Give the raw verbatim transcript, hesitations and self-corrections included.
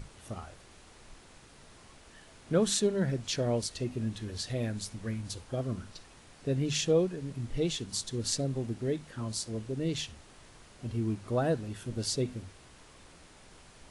five. No sooner had Charles taken into his hands the reins of government than he showed an impatience to assemble the great council of the nation, and he would gladly, for the sake of